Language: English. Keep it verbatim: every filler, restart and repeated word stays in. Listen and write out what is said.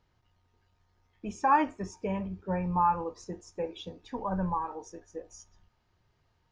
Besides the standard grey model of SidStation, two other models exist.